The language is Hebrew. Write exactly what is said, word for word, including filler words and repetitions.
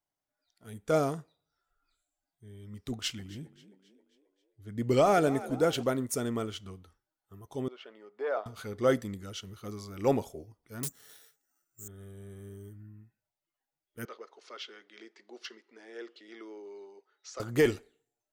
הייתה מיתוג שלילי, ודיברה על הנקודה שבה נמצא נמל אשדוד. המקום הזה שאני יודע, אחרת לא הייתי ניגש, המכרז הזה לא מכור, כן? בטח בתקופה שגיליתי גוף שמתנהל כאילו סרגל.